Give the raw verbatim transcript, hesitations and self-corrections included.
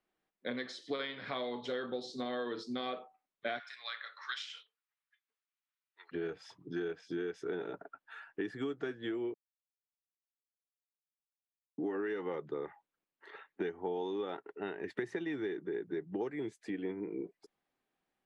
and explain how Jair Bolsonaro is not acting like a Christian. Yes, yes, yes. Uh, it's good that you worry about the the whole, uh, uh, especially the, the, the voting stealing